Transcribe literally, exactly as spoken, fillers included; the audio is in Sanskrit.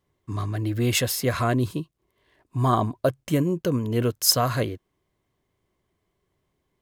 मम निवेशस्य हानिः माम् अत्यन्तं निरुत्साहयति।